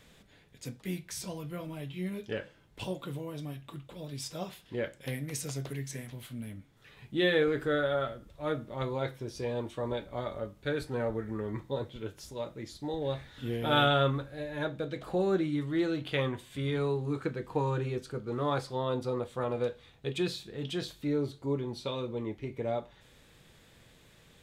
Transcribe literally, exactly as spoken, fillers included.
It's a big, solid, well-made unit. Yeah. Polk have always made good quality stuff. Yeah. And this is a good example from them. Yeah, look, uh, I I like the sound from it. I, I personally I wouldn't have minded it slightly smaller. Yeah. Um, uh, but the quality you really can feel. Look at the quality. It's got the nice lines on the front of it. It just it just feels good and solid when you pick it up.